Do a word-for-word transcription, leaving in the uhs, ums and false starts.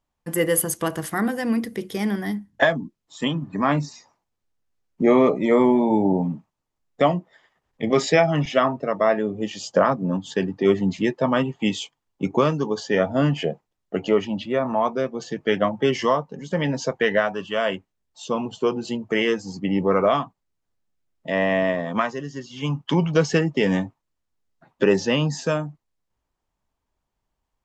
Quer dizer, dessas plataformas é muito pequeno, né? É, sim, demais. Eu, eu, então, e você arranjar um trabalho registrado, não C L T hoje em dia, está mais difícil. E quando você arranja, porque hoje em dia a moda é você pegar um P J, justamente nessa pegada de, ai, somos todos empresas, biribororó, é, mas eles exigem tudo da C L T, né? Presença,